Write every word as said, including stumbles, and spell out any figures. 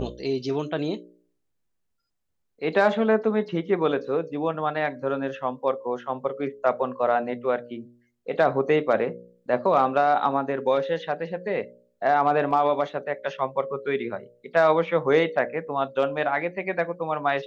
এই জীবনটা নিয়ে? এটা আসলে তুমি ঠিকই বলেছো, জীবন মানে এক ধরনের সম্পর্ক, সম্পর্ক স্থাপন করা, নেটওয়ার্কিং, এটা হতেই পারে। দেখো, আমরা আমাদের বয়সের সাথে সাথে আহ, আমাদের মা বাবার সাথে একটা সম্পর্ক তৈরি হয়, এটা অবশ্য হয়েই থাকে। তোমার জন্মের আগে থেকে দেখো তোমার মায়ের